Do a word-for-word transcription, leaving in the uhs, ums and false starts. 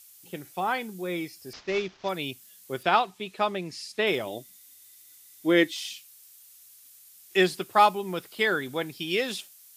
can find ways to stay funny without becoming stale, which is the problem with Carrey. When he is